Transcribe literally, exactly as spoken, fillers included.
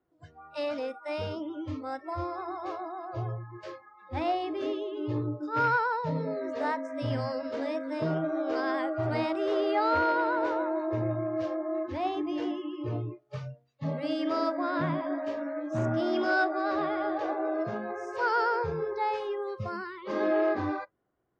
anything but love, baby, 'cause that's the only thing I've plenty of. Baby, dream a while, scheme a while, someday you'll find